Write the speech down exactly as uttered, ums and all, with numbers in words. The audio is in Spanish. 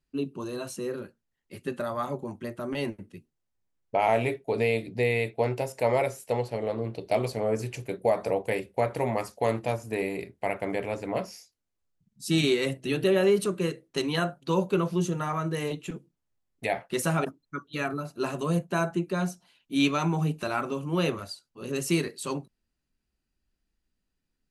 y poder hacer este trabajo completamente. Vale, cu- de, de cuántas cámaras estamos hablando en total, o sea, me habéis dicho que cuatro, ok, cuatro más cuántas de para cambiar las demás. Sí, este, yo te había dicho que tenía dos que no funcionaban, de hecho, Ya, que esas habría que cambiarlas. Las dos estáticas y vamos a instalar dos nuevas. Es decir, son